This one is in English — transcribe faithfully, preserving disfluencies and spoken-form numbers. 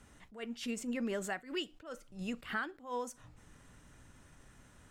when choosing your meals every week. Plus, you can pause